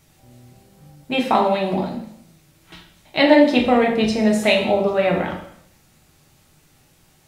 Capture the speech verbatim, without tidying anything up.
the following one. And then keep on repeating the same all the way around.